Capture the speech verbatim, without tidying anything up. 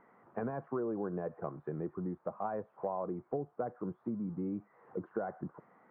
And that's really where Ned comes in. They produce the highest quality, full-spectrum C B D extracted